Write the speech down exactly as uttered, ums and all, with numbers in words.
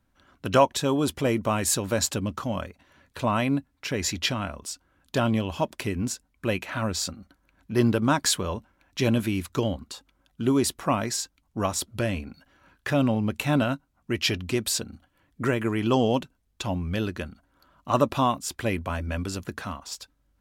The Doctor was played by Sylvester McCoy, Klein, Tracy Childs, Daniel Hopkins, Blake Harrison, Linda Maxwell, Genevieve Gaunt, Louis Price, Russ Bain, Colonel McKenna, Richard Gibson, Gregory Lord, Tom Milligan. Other parts played by members of the cast.